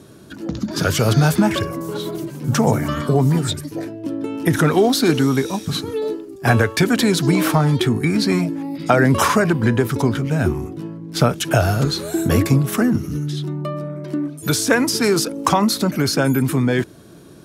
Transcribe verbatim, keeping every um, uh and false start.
such as mathematics, drawing, or music. It can also do the opposite, and activities we find too easy are incredibly difficult to them, such as making friends. The senses constantly send information